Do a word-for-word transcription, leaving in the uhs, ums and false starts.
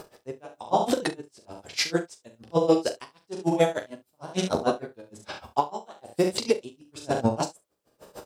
They've got all the goods, uh, shirts and polos, activewear, and fine leather goods, all at fifty to eighty percent less.